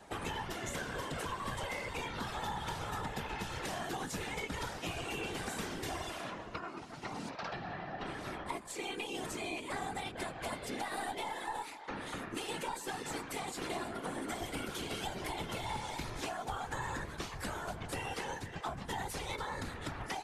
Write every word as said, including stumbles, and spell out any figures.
아침이 오지 않을 것 같다면 네가 손짓해주면 오늘을 기억할게. 영원한 것들은 없다지만